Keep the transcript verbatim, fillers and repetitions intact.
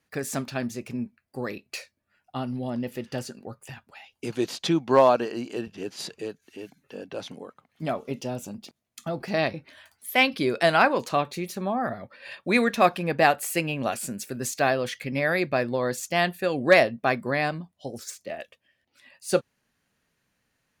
because sometimes it can grate on one if it doesn't work that way. If it's too broad, it it it's, it, it uh, doesn't work. No, it doesn't. Okay. Thank you. And I will talk to you tomorrow. We were talking about Singing Lessons for the Stylish Canary by Laura Stanfill, read by Graham Holstead. So